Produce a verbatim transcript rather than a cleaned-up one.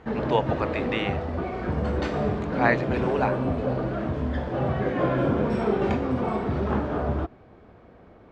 ตัวปกติดีใครจะไม่รู้ล่ะ